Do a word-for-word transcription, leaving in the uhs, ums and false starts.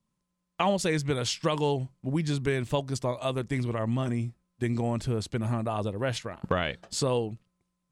I won't say it's been a struggle, but we just been focused on other things with our money than going to spend one hundred dollars at a restaurant. Right. So